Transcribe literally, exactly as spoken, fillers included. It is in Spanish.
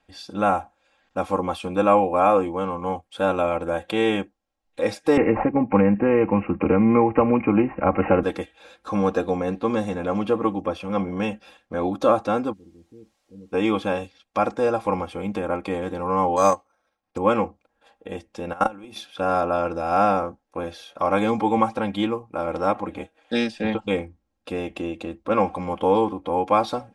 es la, la formación del abogado y bueno, no, o sea, la verdad es que este, este componente de consultoría a mí me gusta mucho, Luis, a pesar de que, como te comento, me genera mucha preocupación, a mí me, me gusta bastante porque, es que, como te digo, o sea, es parte de la formación integral que debe tener un abogado. Y bueno, este, nada, Luis, o sea, la verdad, pues ahora quedo un poco más tranquilo, la verdad, porque Sí, sí. siento que, que, que, que, bueno, como todo, todo pasa,